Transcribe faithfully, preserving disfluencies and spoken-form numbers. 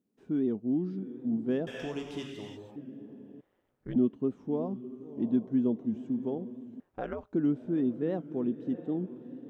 feu est rouge ou vert pour les piétons. Une autre fois, et de plus en plus souvent, alors que le feu est vert pour les piétons,